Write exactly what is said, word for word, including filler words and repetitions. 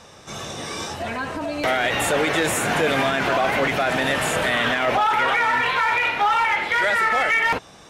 They're not coming in. Alright, so we just stood in line for about forty-five minutes, and now we're about to get on Jurassic Park.